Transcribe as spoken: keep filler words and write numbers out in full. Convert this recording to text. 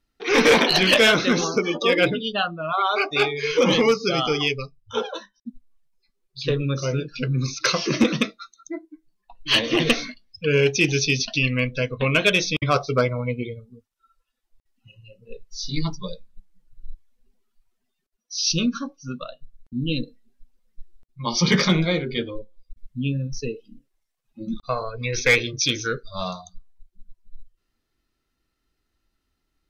じゅっかいも嘘で出来上がる。無理なんだなーっていう。おむすびといえば。天むす。天むすか。えー、チーズシーチキン明太子。この中で新発売のおにぎりの具。新発売新発売ニュー。まあ、それ考えるけど。乳製品。ああ、乳製品チーズ。ああ。